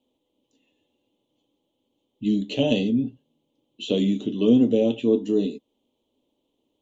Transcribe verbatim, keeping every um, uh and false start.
You came so you could learn about your dream.